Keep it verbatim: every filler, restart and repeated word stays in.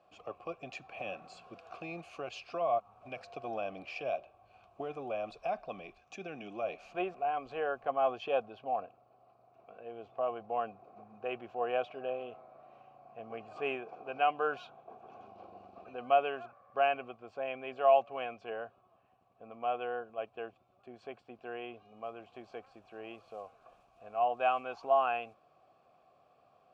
are put into pens with clean, fresh straw next to the lambing shed, where the lambs acclimate to their new life. These lambs here come out of the shed this morning. It was probably born the day before yesterday, and we can see the numbers. Their mother's branded with the same. These are all twins here, and the mother, like there's two sixty-three, the mother's two sixty-three, so, and all down this line,